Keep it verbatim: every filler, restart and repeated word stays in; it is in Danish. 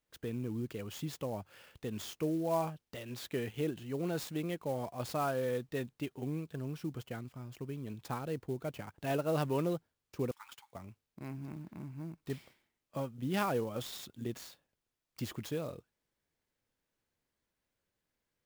spændende udgave sidste år. Den store danske helt Jonas Vingegaard, og så øh, den, det unge, den unge superstjerne fra Slovenien, Tadej Pogačar, der allerede har vundet Tour de France to gange. Mm-hmm, mm-hmm. Det, og vi har jo også lidt diskuteret